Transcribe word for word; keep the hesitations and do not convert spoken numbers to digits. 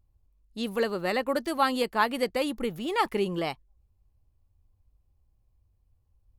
இவ்வளவு வெல கொடுத்து வாங்கிய காகிதத்த இப்படி வீணாக்குறீங்களே